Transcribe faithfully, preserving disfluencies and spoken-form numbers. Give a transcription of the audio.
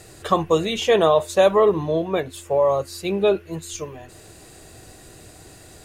Composition of several movements for a single instrument.